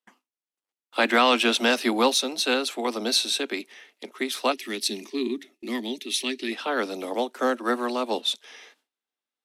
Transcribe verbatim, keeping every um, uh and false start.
Hydrologist Matthew Wilson says for the Mississippi, increased flood threats include normal to slightly higher than normal current river levels.